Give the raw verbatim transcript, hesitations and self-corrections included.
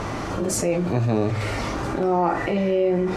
the same. Uh-huh. Uh, and